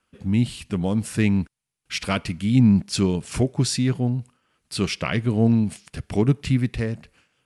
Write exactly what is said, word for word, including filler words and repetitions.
mich The One Thing Strategien zur Fokussierung, zur Steigerung der Produktivität,